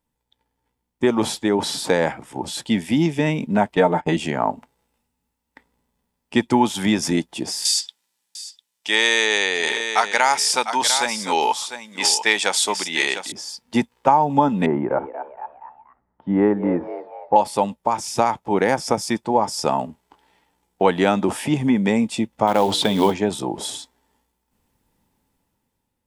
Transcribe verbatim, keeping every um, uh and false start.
pelos teus servos que vivem naquela região. Que tu os visites. Que a graça do Senhor esteja sobre eles, de tal maneira que eles possam passar por essa situação, olhando firmemente para o Senhor Jesus.